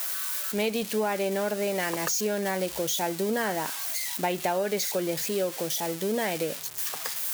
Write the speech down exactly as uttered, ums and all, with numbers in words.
Merituaren ordena nazionaleko zalduna da, baita Ohorezko Legioko zalduna ere.